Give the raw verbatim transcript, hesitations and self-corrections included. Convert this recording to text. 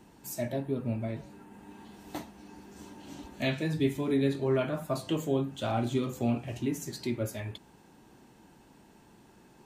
set up your mobile. And friends, before erase old data, first of all charge your phone at least sixty percent.